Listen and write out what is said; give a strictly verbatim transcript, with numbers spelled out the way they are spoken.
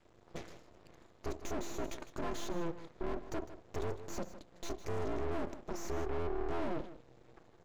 Тут чуть-чуть краше, но тут тридцать четыре лет последний бой.